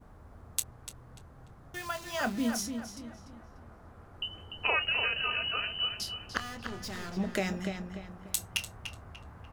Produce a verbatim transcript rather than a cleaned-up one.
mukene